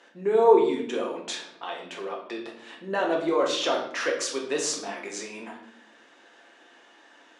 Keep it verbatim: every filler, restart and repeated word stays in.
No, you don't, I interrupted. None of your sharp tricks with this magazine.